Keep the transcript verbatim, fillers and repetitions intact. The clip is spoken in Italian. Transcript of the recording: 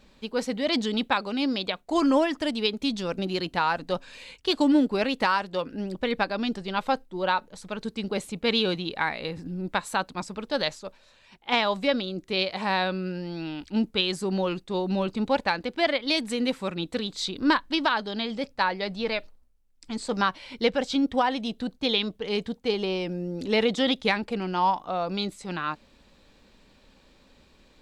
di queste due regioni pagano in media con oltre di venti giorni di ritardo, che comunque il ritardo mh, per il pagamento di una fattura, soprattutto in questi periodi, eh, in passato ma soprattutto adesso, è ovviamente um, un peso molto molto importante per le aziende fornitrici. Ma vi vado nel dettaglio a dire insomma le percentuali di tutte le, tutte le, le regioni che anche non ho uh, menzionato.